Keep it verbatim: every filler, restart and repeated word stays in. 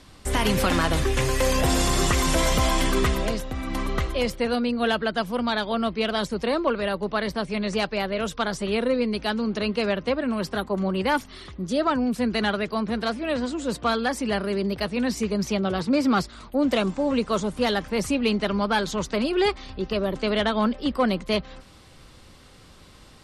Estar informado. Este domingo la plataforma Aragón No Pierdas Tu Tren volverá a ocupar estaciones y apeaderos para seguir reivindicando un tren que vertebre nuestra comunidad. Llevan un centenar de concentraciones a sus espaldas y las reivindicaciones siguen siendo las mismas. Un tren público, social, accesible, intermodal, sostenible y que vertebre Aragón y conecte